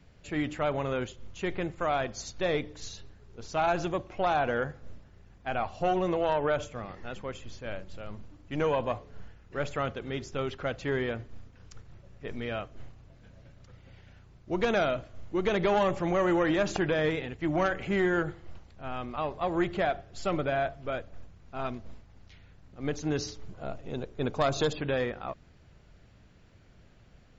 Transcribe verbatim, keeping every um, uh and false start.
Make sure you try one of those chicken fried steaks the size of a platter at a hole-in-the-wall restaurant. That's what she said. So if you know of a restaurant that meets those criteria, hit me up. We're gonna we're gonna go on from where we were yesterday, and if you weren't here, um, I'll, I'll recap some of that. But um, I mentioned this uh, in in a class yesterday. I'll